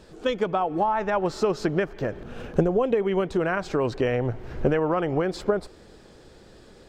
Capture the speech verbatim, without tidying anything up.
Think about why that was so significant. And then one day we went to an Astros game and they were running wind sprints.